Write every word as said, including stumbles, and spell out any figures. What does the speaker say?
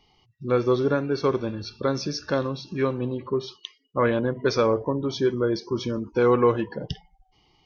Las dos grandes órdenes, franciscanos y dominicos, habían empezado a conducir la discusión teológica.